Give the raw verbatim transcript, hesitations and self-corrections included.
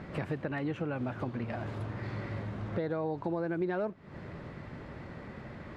que afectan a ellos son las más complicadas. Pero como denominador